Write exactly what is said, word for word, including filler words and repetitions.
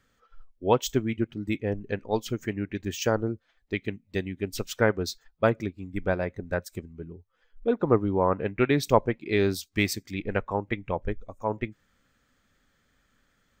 Watch the video till the end, and also if you're new to this channel, they can then you can subscribe us by clicking the bell icon that's given below. Welcome everyone, and today's topic is basically an accounting topic. Accounting